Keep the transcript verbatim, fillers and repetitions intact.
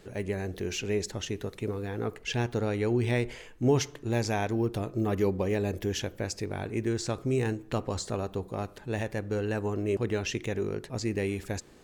egy jelentős részt hasított ki magának Sátoraljaújhely. Most lezárult a nagyobb, a jelentősebb fesztivál időszak. Milyen tapasztalatokat lehet ebből levonni, hogyan sikerült az idei fesztivál?